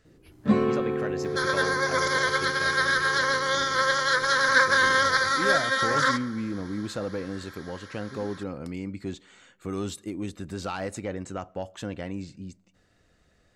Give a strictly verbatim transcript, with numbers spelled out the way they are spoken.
He's not been credited with the goal. Yeah, of course. We, we, you know, we were celebrating as if it was a Trent goal. Do you know what I mean? Because for us, it was the desire to get into that box. And again, he's he's